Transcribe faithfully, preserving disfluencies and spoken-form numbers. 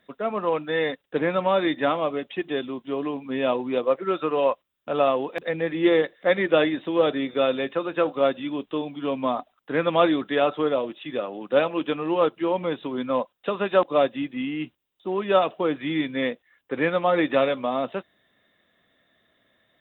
တပ်မတော်နဲ့သတင်းသမားတွေကြားမှာပဲဖြစ်တယ်လို့ပြောလို့မရဘူးဗျာ။ဘာဖြစ်လို့ဆိုတော့ဟလာဟို N L D ရဲ့အဲ့ဒီသားကြီးအစိုးရတွေကလည်း၆၆ခါကြီးကိုတုံးပြီးတော့မှသတင်းသမားတွေကိုတရားစွဲတာကိုရှိတာဟုတ်ဒါကြောင့်မလို့ကျွန်တော်တို့ကပြောမယ်ဆိုရင်တော့၆၆ခါကြီးဒီစိုးရအဖွဲ့အစည်းတွေနဲ့သတင်းသမားတွေကြားထဲမှာ